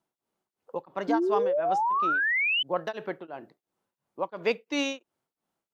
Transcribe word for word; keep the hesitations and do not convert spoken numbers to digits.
ఒక ప్రజాస్వామ్య వ్యవస్థకి గొడ్డలి పెట్టు లాంటిది. ఒక వ్యక్తి